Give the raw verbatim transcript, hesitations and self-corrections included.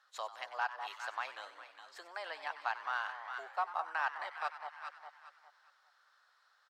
สอบแห่งรัฐอีกสมัยหนึ่งซึ่งในระยะผ่านมาผู้กำอำนาจในพรรค